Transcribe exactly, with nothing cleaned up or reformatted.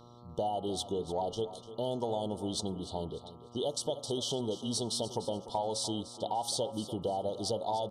Bad is good logic, and the line of reasoning behind it. The expectation that easing central bank policy to offset weaker data is at odds